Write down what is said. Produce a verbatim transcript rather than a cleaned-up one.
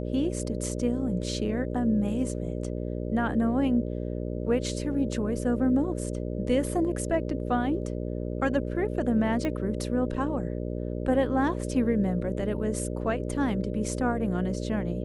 He stood still in sheer amazement, not knowing which to rejoice over most, this unexpected find, or the proof of the magic root's real power. But at last he remembered that it was quite time to be starting on his journey.